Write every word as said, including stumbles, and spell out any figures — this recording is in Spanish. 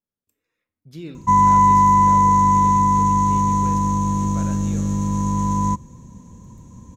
Jill ha descuidado el evento de Kanye West y para Dior.